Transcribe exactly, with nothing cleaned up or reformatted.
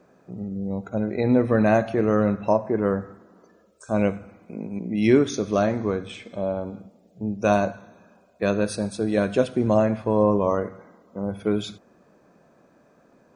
you know, kind of in the vernacular and popular kind of use of language, um, that, yeah, that sense of, yeah, just be mindful, or, you know, if there's